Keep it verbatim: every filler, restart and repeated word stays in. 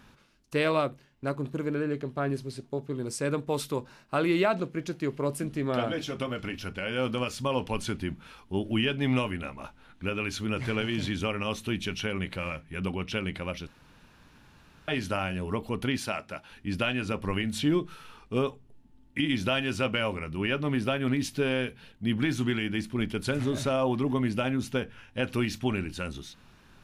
tela. Nakon prve nedelje kampanje smo se popili na sedam posto, ali je jadno pričati o procentima. Kad već o tome pričate, ajde da vas malo podsjetim. U, u jednim novinama, gledali smo i na televiziji Zorana Ostojića, čelnika, jednog od čelnika vaše izdanja, u roku od tri sata, izdanje za provinciju uh, i izdanje za Beograd. U jednom izdanju niste ni blizu bili da ispunite cenzus, a u drugom izdanju ste, eto, ispunili cenzus.